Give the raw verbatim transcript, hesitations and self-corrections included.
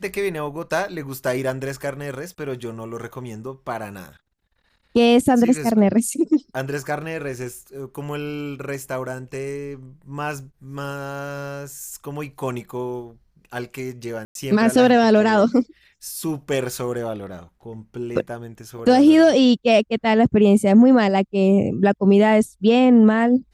de que viene a Bogotá le gusta ir a Andrés Carne de Res, pero yo no lo recomiendo para nada. ¿Qué es Andrés Sí, es, Carne de Res? Andrés Carne de Res es eh, como el restaurante más, más como icónico al que llevan siempre a Más la gente que sobrevalorado. viene. Súper sobrevalorado, completamente Tú has ido sobrevalorado. y ¿qué, qué tal la experiencia? Es muy mala, que la comida es bien, mal.